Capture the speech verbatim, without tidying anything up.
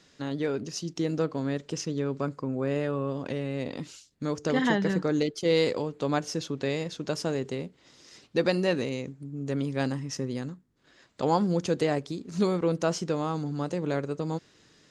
Nah, yo, yo sí tiendo a comer, qué sé yo, pan con huevo. eh, me gusta mucho el café Claro. con leche o tomarse su té, su taza de té. Depende de, de mis ganas ese día, ¿no? Tomamos mucho té aquí. Tú me preguntabas si tomábamos mate, pues la verdad tomamos.